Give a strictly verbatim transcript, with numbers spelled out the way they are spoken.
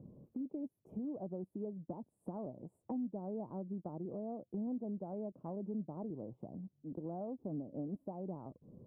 features two of Osea's best sellers, Undaria Algae Body Oil and Undaria Collagen Body Lotion. Glow from the inside out.